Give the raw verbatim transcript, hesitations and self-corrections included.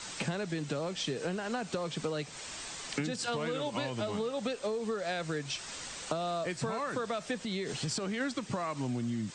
kind of been dog shit. Or not, not dog shit, but like in just a little bit, a little bit over average uh, it's for, hard. for about fifty years. So here's the problem when you